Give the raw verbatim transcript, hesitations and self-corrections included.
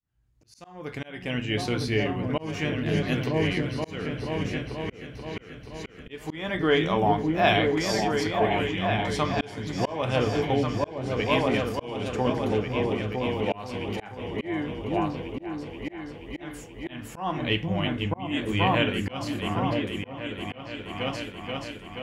The sum of the kinetic energy associated with motion and motion. If we integrate along x, we integrate along some distance well ahead of the cold, the helium flows toward the helium velocity capital U, and from a point immediately ahead of the gust, immediately ahead of the gust,